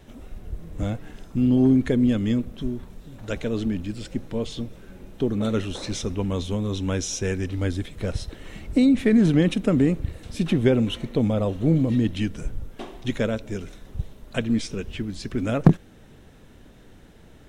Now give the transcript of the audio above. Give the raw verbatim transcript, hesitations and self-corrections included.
né, no encaminhamento daquelas medidas que possam tornar a justiça do Amazonas mais séria e mais eficaz. E, infelizmente, também, se tivermos que tomar alguma medida de caráter administrativo e disciplinar,